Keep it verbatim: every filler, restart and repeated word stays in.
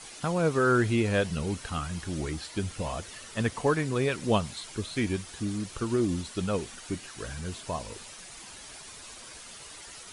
However, he had no time to waste in thought, and accordingly at once proceeded to peruse the note, which ran as follows.